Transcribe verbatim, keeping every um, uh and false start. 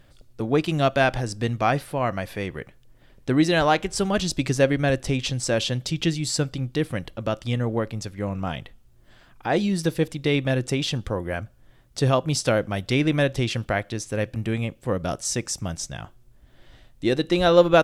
The Waking Up app has been by far my favorite. The reason I like it so much is because every meditation session teaches you something different about the inner workings of your own mind. I use the fifty-day meditation program to help me start my daily meditation practice that I've been doing it for about six months now. The other thing I love about